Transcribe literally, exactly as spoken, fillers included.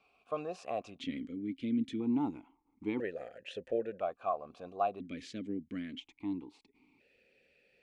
From this antechamber we came into another, very large, supported by columns and lighted by several branched candlesticks.